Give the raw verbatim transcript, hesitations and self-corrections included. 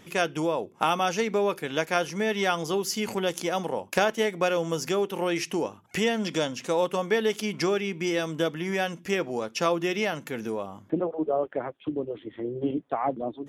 دواو ئاماژەی بەوە کرد لە کاتژمێر یانزە و سی خولەکی ئەمڕۆ کاتێک بەرەو مزگەوت ڕۆیشتووە پێنج گەنج کە ئۆتۆمبیلێکی جۆری بی ئەم دەبلیویان پێبووە چاودێریان کردووە.